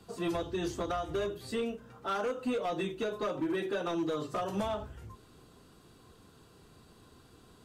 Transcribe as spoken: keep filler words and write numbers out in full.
श्रीमती सदादेव सिंह आरक्षी अधीक्षक विवेकानंद शर्मा